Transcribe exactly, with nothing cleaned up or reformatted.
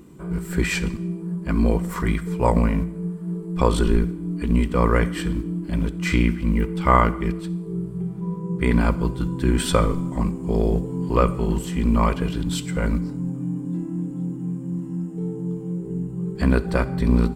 efficient and more free-flowing, positive a new direction and achieving your target, being able to do so on all levels, united in strength, and adapting the